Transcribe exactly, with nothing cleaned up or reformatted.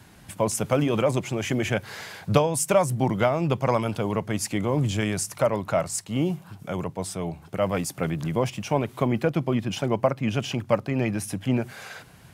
W Polsce P L I od razu przenosimy się do Strasburga, do Parlamentu Europejskiego, gdzie jest Karol Karski, europoseł Prawa i Sprawiedliwości, członek Komitetu Politycznego Partii i rzecznik partyjnej dyscypliny